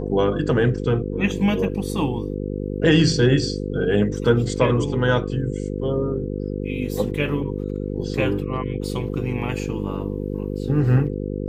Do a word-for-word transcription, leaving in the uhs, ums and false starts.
Claro, e também é importante. Neste momento é por saúde. É isso, é isso. É importante estarmos quero... também ativos para. Isso, para... quero, quero tornar-me uma pessoa um bocadinho mais saudável. Pronto. Uhum.